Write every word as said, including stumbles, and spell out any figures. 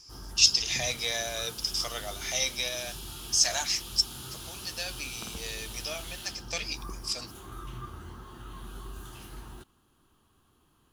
بتشتري حاجة، بتتفرج على حاجة، سرحت، فكل ده بي بيضيع منك الطريق. فانت